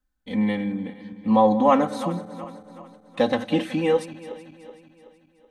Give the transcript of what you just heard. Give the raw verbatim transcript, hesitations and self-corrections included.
ان الموضوع نفسه كتفكير فيه يا اسطى